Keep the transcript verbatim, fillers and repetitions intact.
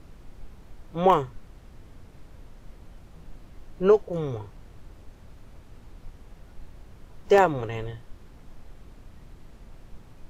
Moi. No comme moi. T'es à mon aîné.